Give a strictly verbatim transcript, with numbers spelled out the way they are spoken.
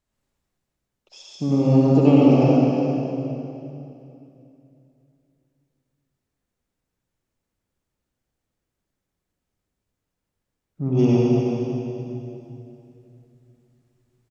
No, no tengo ni idea. Bien.